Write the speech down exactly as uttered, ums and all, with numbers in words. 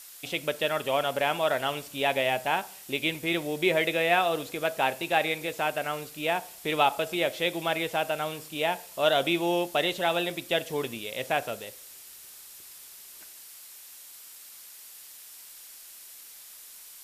अभिषेक बच्चन और John Abraham और announce किया गया था, लेकिन फिर वो भी हट गया और उसके बाद कार्तिक आर्यन के साथ अनाउंस किया, फिर वापस ही अक्षय कुमार के साथ अनाउंस किया और अभी वो परेश रावल ने पिक्चर छोड़ दी है, ऐसा सब है।